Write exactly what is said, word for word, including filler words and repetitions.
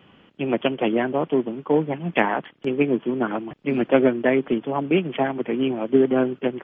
Nhưng mà trong thời gian đó tôi vẫn cố gắng trả những cái người chủ nợ mà. Nhưng mà cho gần đây thì tôi không biết làm sao mà tự nhiên họ đưa đơn trên